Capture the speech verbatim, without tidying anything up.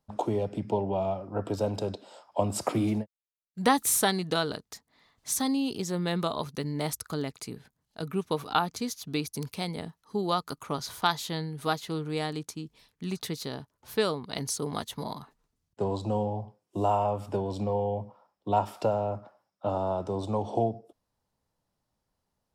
queer people were represented on screen. That's Sunny Dollard. Sunny is a member of the Nest Collective, a group of artists based in Kenya who work across fashion, virtual reality, literature, film, and so much more. There was no love, there was no laughter, uh, there was no hope.